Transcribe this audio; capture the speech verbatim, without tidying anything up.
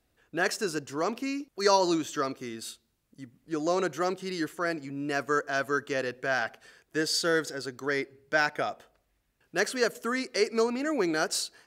Next is a drum key. We all lose drum keys. You, you loan a drum key to your friend, you never ever get it back. This serves as a great backup. Next we have three eight millimeter wing nuts.